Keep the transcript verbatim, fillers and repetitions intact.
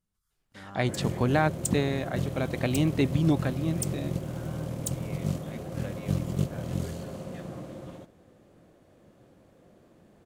Hay chocolate, hay chocolate caliente, vino caliente. Ah, bien, me gustaría visitar.